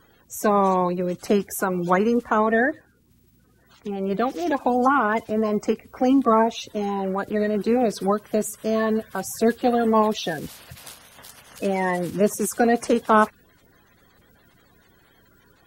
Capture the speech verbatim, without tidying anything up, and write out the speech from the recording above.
So you would take some whiting powder, and you don't need a whole lot, and then take a clean brush, and what you're going to do is work this in a circular motion. And this is going to take off